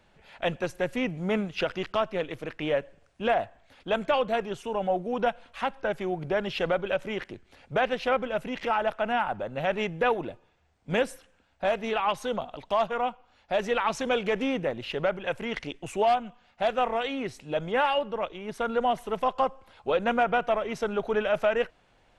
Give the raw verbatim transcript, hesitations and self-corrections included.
أن تستفيد من شقيقاتها الإفريقيات؟ لا، لم تعد هذه الصورة موجودة حتى في وجدان الشباب الأفريقي. بات الشباب الأفريقي على قناعة بأن هذه الدولة مصر، هذه العاصمة القاهرة، هذه العاصمة الجديدة للشباب الأفريقي أسوان، هذا الرئيس لم يعد رئيسا لمصر فقط، وإنما بات رئيسا لكل الأفارقة.